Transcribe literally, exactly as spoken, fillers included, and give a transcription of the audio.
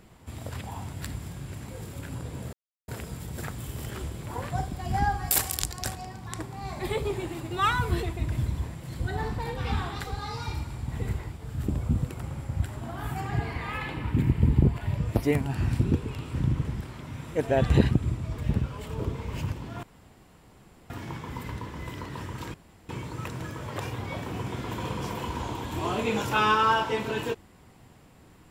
Mom! Walang tanda! Jim, look at that. Oh, ini masa temperature.